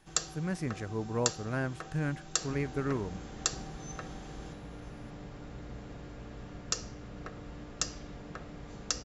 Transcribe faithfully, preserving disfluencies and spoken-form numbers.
The messenger who brought the lamps turned to leave the room.